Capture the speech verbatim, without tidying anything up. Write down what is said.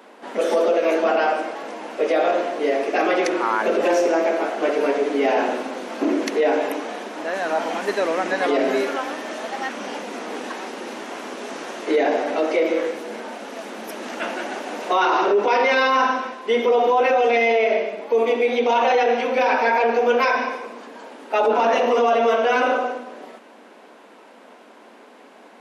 berfoto dengan para pejabat. Ya, kita maju. Petugas silakan Pak, maju-maju. Ya, ya. Iya, oke. Wah, rupanya dipelopori oleh pembimbing ibadah yang juga Kakan Kemenak Kabupaten Polewali Mandar